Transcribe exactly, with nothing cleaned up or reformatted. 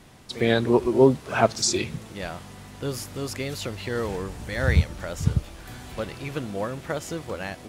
expand. We'll, we'll have to see. Yeah, those those games from Hero were very impressive, but even more impressive when I,